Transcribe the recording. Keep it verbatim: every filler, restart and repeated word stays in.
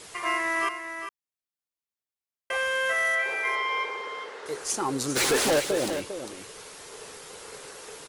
It sounds a little bit more horny.